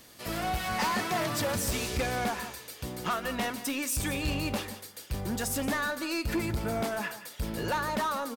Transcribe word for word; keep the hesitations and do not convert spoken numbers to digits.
Adventure seeker on an empty street, just an alley creeper, light on